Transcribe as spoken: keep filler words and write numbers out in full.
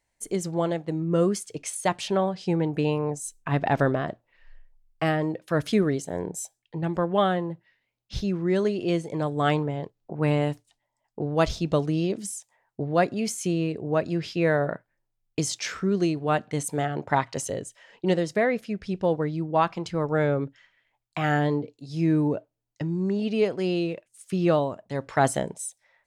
is one of the most exceptional human beings I've ever met. And for a few reasons. Number one, he really is in alignment with what he believes. What you see, what you hear is truly what this man practices. You know, there's very few people where you walk into a room and you immediately feel their presence.